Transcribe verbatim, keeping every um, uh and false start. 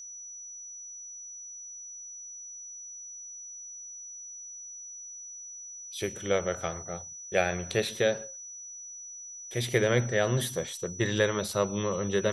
Teşekkürler be kanka. Yani keşke keşke demek de yanlış da işte birileri mesela bunu önceden